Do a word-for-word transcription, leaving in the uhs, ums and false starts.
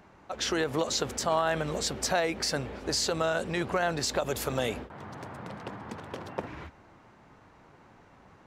Luxury of lots of time and lots of takes, and there's some uh, new ground discovered for me.